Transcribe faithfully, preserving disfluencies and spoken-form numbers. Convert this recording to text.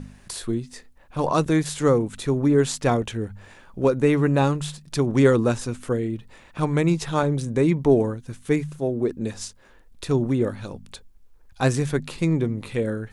Sweet, how others strove till we are stouter, what they renounced till we are less afraid, how many times they bore the faithful witness till we are helped. As if a kingdom cared